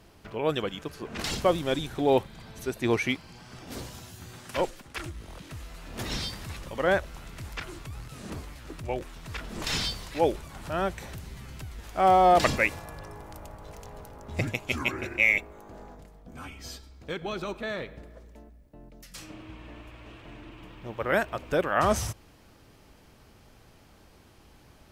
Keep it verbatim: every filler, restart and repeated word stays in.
To ale nevadí, to co spravíme rýchlo z cesty hoši. O. Dobre. Wow. Wow, tak. A mŕtvej. Nice. It was okay. Dobre, a teraz